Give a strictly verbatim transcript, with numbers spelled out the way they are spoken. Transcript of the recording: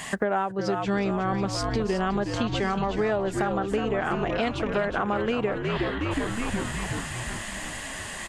I was a dreamer, I'm a student, I'm a teacher, I'm a realist, I'm a leader, I'm an introvert, I'm a leader.